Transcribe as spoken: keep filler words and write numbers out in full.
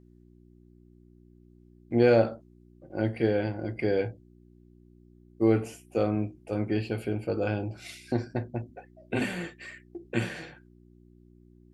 Ja, okay, okay. Gut, dann, dann gehe ich auf jeden Fall dahin.